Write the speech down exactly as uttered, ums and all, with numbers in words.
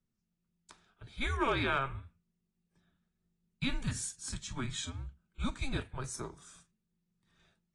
And here I am, in this situation, looking at myself.